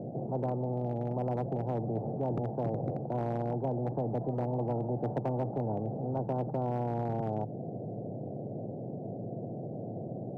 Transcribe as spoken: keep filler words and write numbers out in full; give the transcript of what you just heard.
madaming malalaking hobbies galing sa uh, galing sa iba't ibang lugar dito sa Pangasinan. Nakaka